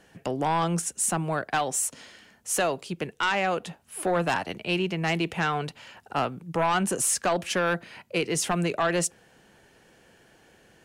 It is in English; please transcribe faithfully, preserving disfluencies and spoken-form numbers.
It belongs somewhere else. So keep an eye out for that. An eighty to ninety pound uh, bronze sculpture. It is from the artist